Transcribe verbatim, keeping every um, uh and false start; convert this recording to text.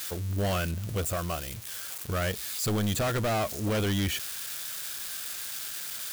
one with our money, right? So when you talk about whether you should